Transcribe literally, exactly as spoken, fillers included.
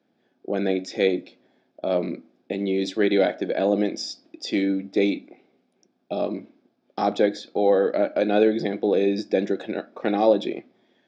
when they take um, and use radioactive elements to date um, objects. Or uh, another example is dendrochronology,